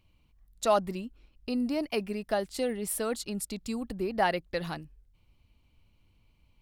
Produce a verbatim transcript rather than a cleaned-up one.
Chaudhary Indian agricultural research institute ਦੇ director ਹਨ।